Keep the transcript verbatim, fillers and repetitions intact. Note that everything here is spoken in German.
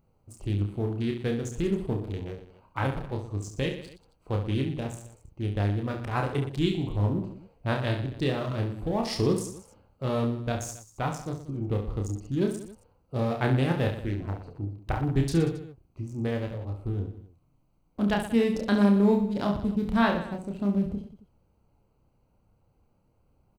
das Telefon geht, wenn das Telefon klingelt. Einfach aus Respekt vor dem, dass dir da jemand gerade entgegenkommt. Ja, er gibt dir einen Vorschuss, ähm, dass das, was du ihm dort präsentierst, äh, einen Mehrwert für ihn hat. Und dann bitte diesen Mehrwert auch erfüllen. Und das gilt analog wie auch digital, das hast du schon richtig